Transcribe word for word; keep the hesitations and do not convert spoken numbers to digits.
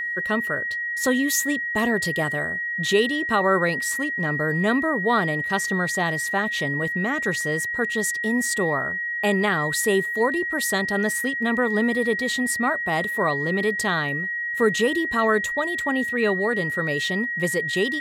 for comfort, so you sleep better together. J D Power ranks Sleep Number number one in customer satisfaction with mattresses purchased in-store. And now save forty percent on the Sleep Number Limited Edition Smart Bed for a limited time. For J D Power twenty twenty-three award information, visit J D